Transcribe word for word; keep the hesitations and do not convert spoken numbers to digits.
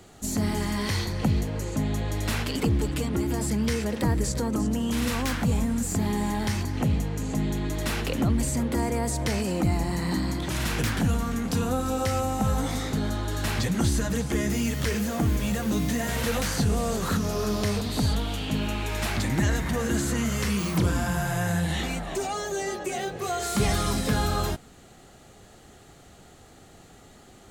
Que el tiempo que me das en libertad es todo mío. Piensa que no me sentaré a esperar. De pronto ya no sabré pedir perdón mirándote a los ojos. Ya nada podrá ser igual. Y todo el tiempo siento